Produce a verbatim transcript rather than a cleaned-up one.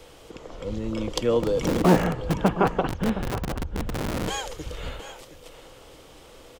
And then you killed it.